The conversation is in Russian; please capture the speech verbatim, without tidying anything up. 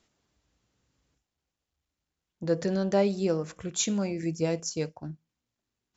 да ты надоела включи мою видеотеку